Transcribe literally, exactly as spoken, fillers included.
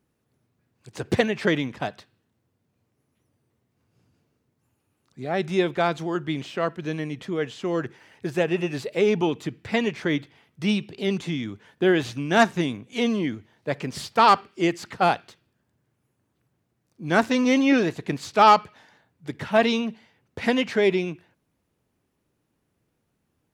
It's a penetrating cut. The idea of God's word being sharper than any two-edged sword is that it is able to penetrate deep into you. There is nothing in you that can stop its cut. Nothing in you that can stop the cutting, penetrating